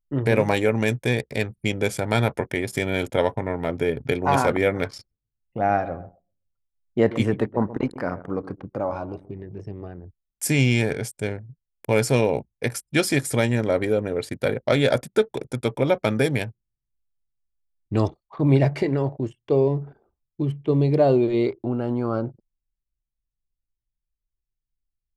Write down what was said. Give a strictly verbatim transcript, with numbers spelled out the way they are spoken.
pero Ujú. mayormente en fin de semana, porque ellos tienen el trabajo normal de, de lunes a Ah, viernes. claro. Y a ti se Y te complica por lo que tú trabajas los fines de semana. sí, este, por eso ex- yo sí extraño la vida universitaria. Oye, ¿a ti te, te tocó la pandemia? No, mira que no, justo, justo me gradué un año antes